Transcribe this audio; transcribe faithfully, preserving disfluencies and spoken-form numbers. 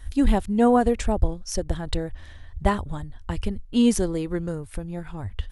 "You have no other trouble," said the hunter. "That one I can easily remove from your heart."